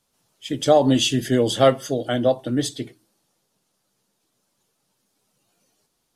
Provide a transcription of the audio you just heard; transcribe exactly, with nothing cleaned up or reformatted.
She told me she feels hopeful and optimistic.